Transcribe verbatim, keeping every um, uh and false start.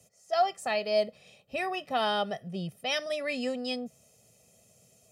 So excited. Here we come, the family reunion.